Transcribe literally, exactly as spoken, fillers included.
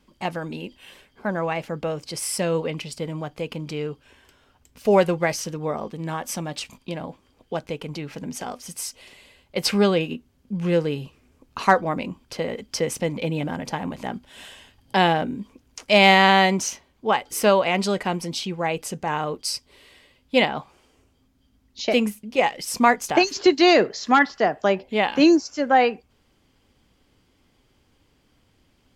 ever meet. Her and her wife are both just so interested in what they can do for the rest of the world and not so much, you know, what they can do for themselves. It's it's really, really heartwarming to to spend any amount of time with them. Um, and what? So Angela comes and she writes about, you know, Shit. things, yeah, smart stuff. Things to do, smart stuff. Like, yeah. things to, like,